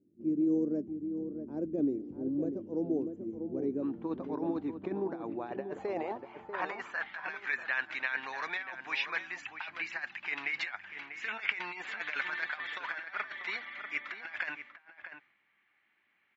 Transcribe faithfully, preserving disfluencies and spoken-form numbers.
hiriyoorratti argame uummata Oromoo wareegamtoota Oromootiif kennuudhaan waadaa seeneen kaleessa itti pirezidaantii naannoo Oromiyaa obbo Shimallis Abdiisaatti kennee jira. Sirna kenniinsa galfata qabsoo kana irratti itti kan